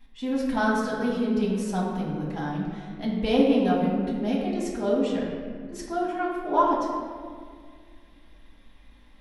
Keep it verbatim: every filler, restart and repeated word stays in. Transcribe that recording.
She was constantly hinting something of the kind, and begging of him to make a disclosure. Disclosure of what?